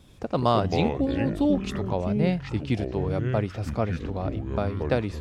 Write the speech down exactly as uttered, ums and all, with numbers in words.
ただまあ人工臓器とかはね、できるとやっぱり助かる人がいっぱいいたり